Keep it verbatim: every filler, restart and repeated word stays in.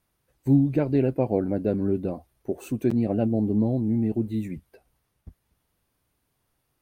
Vous gardez la parole, madame Le Dain, pour soutenir l'amendement numéro dix-huit.